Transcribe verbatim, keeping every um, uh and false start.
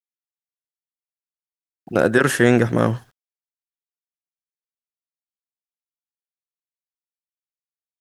ما قدرش ينجح معاهم.